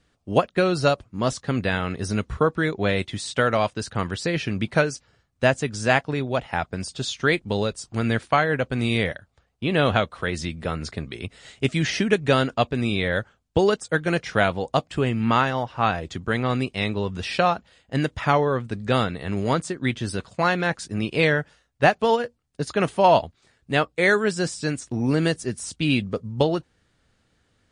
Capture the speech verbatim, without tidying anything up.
What goes up must come down is an appropriate way to start off this conversation because that's exactly what happens to straight bullets when they're fired up in the air. You know how crazy guns can be. If you shoot a gun up in the air, bullets are going to travel up to a mile high to bring on the angle of the shot and the power of the gun, and once it reaches a climax in the air, that bullet, it's going to fall. Now, air resistance limits its speed, but bullet